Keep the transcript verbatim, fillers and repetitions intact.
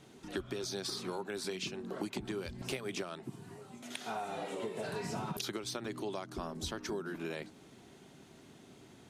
your business, your organization. We can do it. Can't we, John? Uh, get that design. So go to Sunday Cool dot com. Start your order today.